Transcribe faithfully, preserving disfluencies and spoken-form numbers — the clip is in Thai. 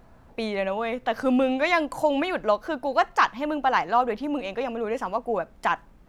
ปีเลยนะเว้ยแต่คือมึงก็ยังคงไม่หยุดรกคือกูก็จัดให้มึงไปหลายรอบโดยที่มึงเองก็ยังไม่รู้ด้วยซ้ำว่ากูแบบจัด